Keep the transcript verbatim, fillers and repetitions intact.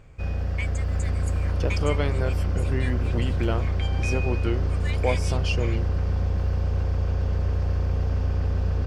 quatre-vingt-neuf rue Louis Blanc, zéro deux, trois cents Chauny